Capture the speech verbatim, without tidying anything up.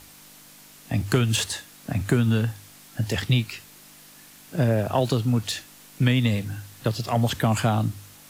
en kunst en kunde en techniek uh, altijd moet meenemen. Dat het anders kan gaan